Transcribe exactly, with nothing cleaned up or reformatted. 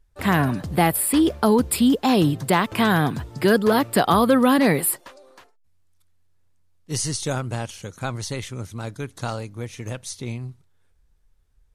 Com. That's C O T A dot com. Good luck to all the runners. This is John Batchelor, conversation with my good colleague Richard Epstein.